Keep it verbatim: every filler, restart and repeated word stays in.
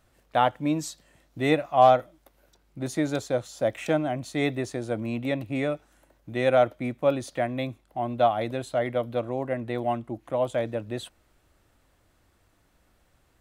That means there are, this is a section and say this is a median here, there are people standing on the either side of the road and they want to cross either this